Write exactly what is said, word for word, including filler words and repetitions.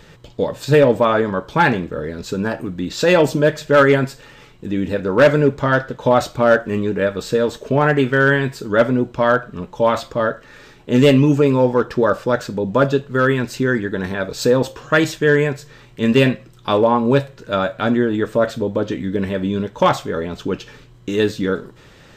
or sale volume or planning variance, and that would be sales mix variance. You'd have the revenue part, the cost part, and then you'd have a sales quantity variance, a revenue part, and a cost part. And then moving over to our flexible budget variance here, you're going to have a sales price variance, and then along with, uh, under your flexible budget, you're going to have a unit cost variance, which is your